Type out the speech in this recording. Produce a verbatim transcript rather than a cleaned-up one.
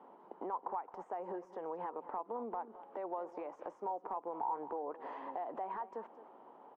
not quite to say, Houston, we have a problem, but there was, yes, a small problem on board. Uh, they had to